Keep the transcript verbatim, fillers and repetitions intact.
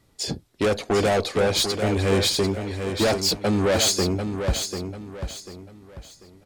yet without rest, unhasting, yet unresting.